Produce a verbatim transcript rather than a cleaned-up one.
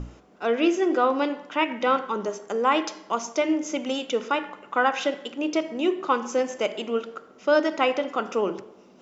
A recent government crackdown on the elite, ostensibly to fight corruption, ignited new concerns that it would further tighten control.